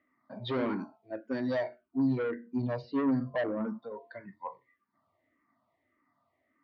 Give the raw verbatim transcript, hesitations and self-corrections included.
Joan Natalia Wheeler y nació en Palo Alto, California.